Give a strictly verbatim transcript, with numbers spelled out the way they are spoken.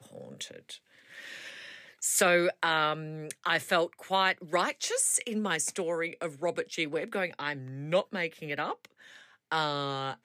haunted. So um, I felt quite righteous in my story of Robert G. Webb, going, I'm not making it up. Uh,